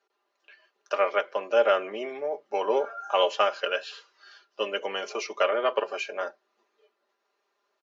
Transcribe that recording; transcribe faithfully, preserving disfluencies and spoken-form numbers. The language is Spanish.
Tras responder al mismo, voló a Los Ángeles, donde comenzó su carrera profesional.